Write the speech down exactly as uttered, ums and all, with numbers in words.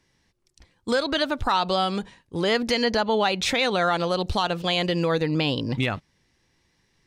Little bit of a problem. Lived in a double wide trailer on a little plot of land in northern Maine. Yeah.